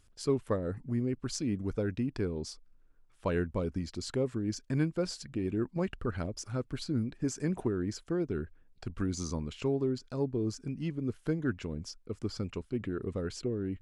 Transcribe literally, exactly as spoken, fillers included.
So far, we may proceed with our details. Fired by these discoveries, an investigator might perhaps have pursued his inquiries further, to bruises on the shoulders, elbows, and even the finger joints of the central figure of our story.